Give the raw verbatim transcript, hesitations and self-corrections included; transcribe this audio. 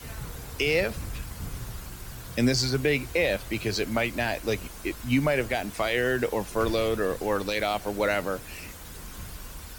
if, and this is a big if, because it might not, like, it, you might have gotten fired or furloughed or, or laid off or whatever.